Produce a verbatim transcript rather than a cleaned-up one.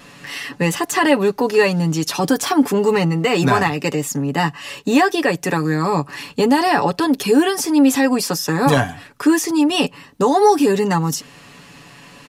왜 사찰에 물고기가 있는지 저도 참 궁금했는데 이번에 네. 알게 됐습니다. 이야기가 있더라고요. 옛날에 어떤 게으른 스님이 살고 있었어요. 네. 그 스님이 너무 게으른 나머지